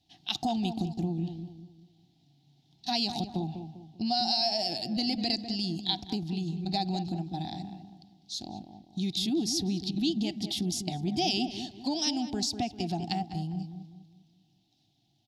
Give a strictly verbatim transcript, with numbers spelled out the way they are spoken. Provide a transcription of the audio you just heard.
Ako ang may control. Kaya ko to. Uma, uh, deliberately, actively, magagawan ko ng paraan. So, you choose. We, we get to choose every day kung anong perspective ang ating